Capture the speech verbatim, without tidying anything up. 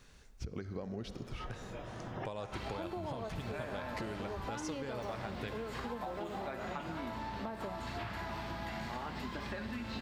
Se oli hyvä muistutus. Palautti pojat maan pinnalle. Kyllä. Tässä on vielä vähän tekniikkaa.